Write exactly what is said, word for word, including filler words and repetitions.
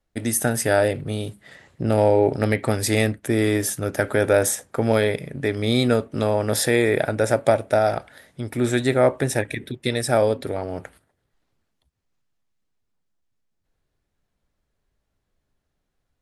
muy distanciada de mí, no, no me consientes, no te acuerdas como de, de mí, no, no, no sé, andas apartada. Incluso he llegado a pensar que tú tienes a otro, amor.